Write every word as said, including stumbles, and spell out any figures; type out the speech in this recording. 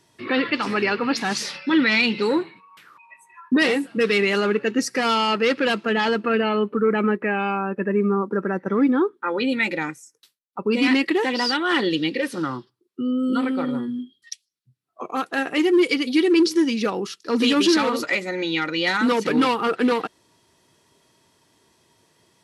Què tal, Mariel, com estàs? Molt bé, i tu? Bé, bé, bé, bé. La veritat és que bé, preparada per al programa que, que tenim preparat per avui, no? Avui dimecres. Avui dimecres? T'agradava el dimecres o no? Mm... No recordo. Era, era, jo era menys de dijous. El dijous, sí, dijous era... és el millor dia. No, segur. no, no.